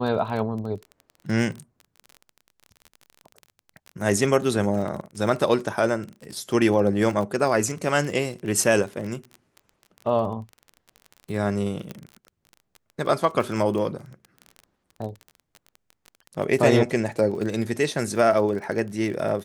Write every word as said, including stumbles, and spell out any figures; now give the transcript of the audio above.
هيبقى حاجة مهمة جدا. امم عايزين برضو زي ما زي ما انت قلت حالا ستوري ورا اليوم او كده، وعايزين كمان ايه رسالة، فاهمني؟ اه اه. يعني نبقى نفكر في الموضوع ده. أيوة. طب ايه تاني طيب. ممكن نحتاجه؟ الانفيتيشنز بقى او الحاجات دي يبقى